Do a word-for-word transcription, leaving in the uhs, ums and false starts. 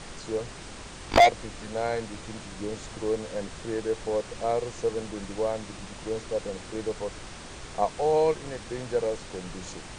R fifty-nine dikithi Johnskron and Vredefort, R seven twenty-one dikithi Kroonstad and Vredefort are all in a dangerous condition.